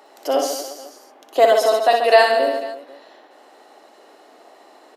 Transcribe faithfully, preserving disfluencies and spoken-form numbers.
estos que no son tan grandes,